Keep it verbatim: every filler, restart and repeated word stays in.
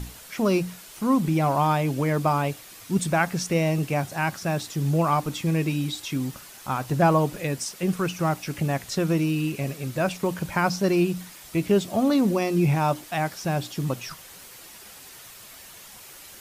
Actually, through B R I, whereby Uzbekistan gets access to more opportunities to uh, develop its infrastructure connectivity and industrial capacity, because only when you have access to mature